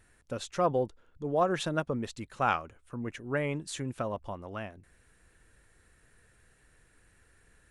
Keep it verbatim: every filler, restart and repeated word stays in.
Thus troubled, the water sent up a misty cloud, from which rain soon fell upon the land.